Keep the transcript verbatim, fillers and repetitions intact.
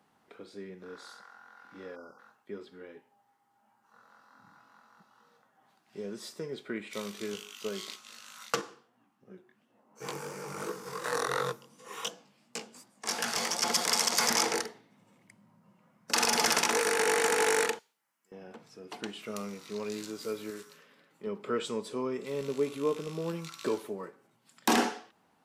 Pussy in this, yeah, feels great. Yeah, this thing is pretty strong too. It's like, like. Yeah, so it's pretty strong. If you want to use this as your, you know, personal toy and to wake you up in the morning, go for it.